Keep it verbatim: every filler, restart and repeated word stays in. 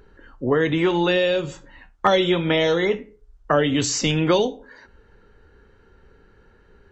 Where do you live? Are you married? Are you single?